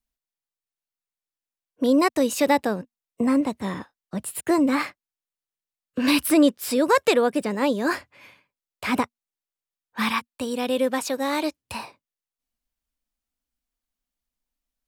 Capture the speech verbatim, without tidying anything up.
みんなと一緒だとなんだか落ち着くんだ。別に強がってるわけじゃないよ。ただ笑っていられる場所があるって。